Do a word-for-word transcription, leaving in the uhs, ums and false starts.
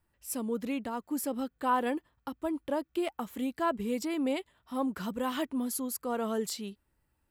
समुद्री डाकूसभक कारण अपन ट्रककेँ अफ्रीका भेजयमे हम घबराहट महसूस कऽ रहल छी।